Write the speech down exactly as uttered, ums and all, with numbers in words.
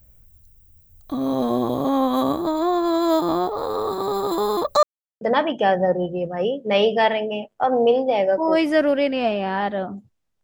इतना भी क्या जरूरी है भाई, नहीं करेंगे और मिल जाएगा कुछ। कोई जरूरी नहीं है यार।